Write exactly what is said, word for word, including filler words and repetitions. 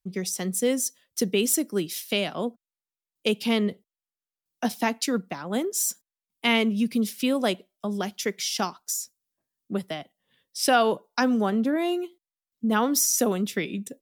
your senses to basically fail. It can affect your balance, and you can feel like electric shocks with it. So I'm wondering, now I'm so intrigued.